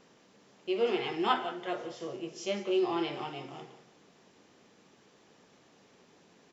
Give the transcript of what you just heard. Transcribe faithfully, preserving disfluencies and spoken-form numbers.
Even when I'm not on drug also, it's just going on and on and on.